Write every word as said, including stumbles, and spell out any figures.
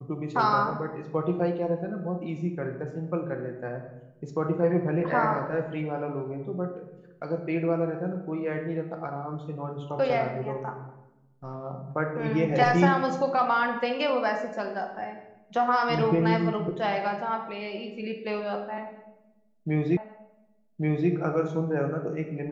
YouTube भी चलता है ना, हाँ बट स्पॉटिफाई क्या रहता है ना, बहुत इजी कर देता है, सिंपल कर देता है। स्पॉटिफाई में भले ऐड हाँ, आता है, फ्री वाला लोगे तो, बट अगर पेड वाला रहता है ना, कोई ऐड नहीं रहता, आराम से नॉन स्टॉप कोई ऐड चलाते नहीं रहो। आता। हाँ बट ये हम्म, है कि जैसे हम उसको कमांड देंगे वो वैसे चल जाता है। जहां हमें रोकना है वो रुक म्यूजिक जाएगा, जहां प्ले इजीली प्ले हो जाता है। म्यूजिक म्यूजिक अगर सुन रहे हो ना, तो एक